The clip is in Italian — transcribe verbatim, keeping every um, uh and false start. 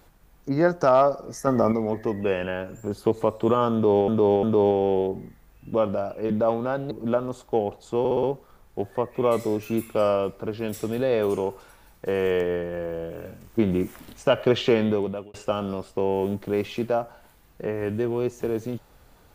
In realtà sta andando molto bene, sto fatturando, ndo- ndo- guarda, è da un anno, l'anno scorso ho fatturato circa trecentomila euro, eh, quindi sta crescendo, da quest'anno sto in crescita e devo essere sincero.